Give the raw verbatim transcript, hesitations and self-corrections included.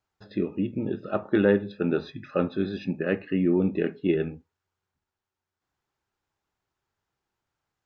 Der Name Asteroiden ist abgeleitet von der südfranzösischen Bergregion der Cevennes.